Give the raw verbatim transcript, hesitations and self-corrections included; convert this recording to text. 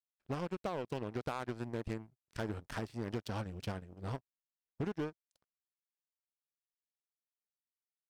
然后就到了中农，就大家就是那天开始很开心的就加礼物加礼物，然后我就觉得